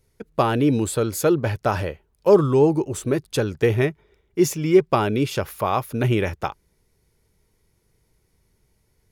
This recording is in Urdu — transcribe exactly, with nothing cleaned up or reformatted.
پانی مسلسل بہتا ہے اور لوگ اس میں چلتے ہیں، اس لیے پانی شفاف نہیں رہتا۔